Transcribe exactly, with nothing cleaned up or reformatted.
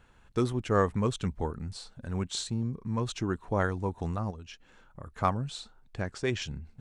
Those which are of most importance and which seem most to require local knowledge are commerce, taxation,